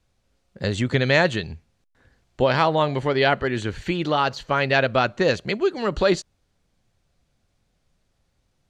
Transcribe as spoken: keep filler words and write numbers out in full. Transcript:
as you can imagine. Boy, how long before the operators of feedlots find out about this? Maybe we can replace